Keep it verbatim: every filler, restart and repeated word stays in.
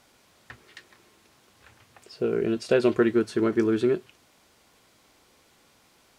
So, and it stays on pretty good, so you won't be losing it.